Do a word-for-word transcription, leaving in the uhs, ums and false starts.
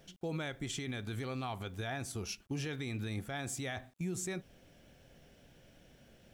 como a piscina de Vila Nova de Anços, o jardim de infância e o centro